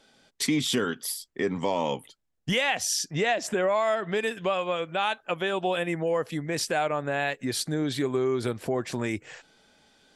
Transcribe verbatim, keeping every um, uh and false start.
T-shirts involved. Yes, yes, there are minutes, well, not available anymore. If you missed out on that, you snooze, you lose. Unfortunately,